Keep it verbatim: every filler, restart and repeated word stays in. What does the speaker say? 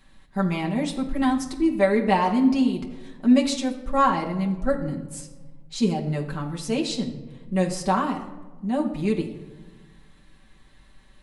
Her manners were pronounced to be very bad indeed, a mixture of pride and impertinence. She had no conversation, no style, no beauty.